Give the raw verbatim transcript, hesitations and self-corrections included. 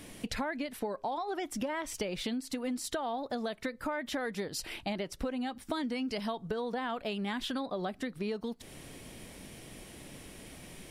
A target for all of its gas stations to install electric car chargers, and it's putting up funding to help build out a national electric vehicle